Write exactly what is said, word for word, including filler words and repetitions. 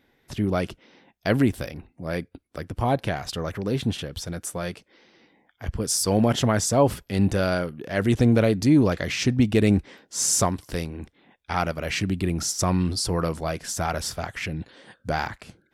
through like everything, like like the podcast or like relationships. And it's like, I put so much of myself into everything that I do. Like I should be getting something out of it. I should be getting some sort of like satisfaction back.